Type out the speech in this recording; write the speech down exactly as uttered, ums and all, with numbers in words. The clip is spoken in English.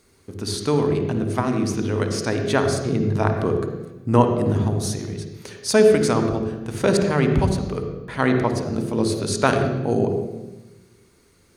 of the story and the values that are at stake just in that book, not in the whole series. So, for example, the first Harry Potter book, Harry Potter and the Philosopher's Stone, or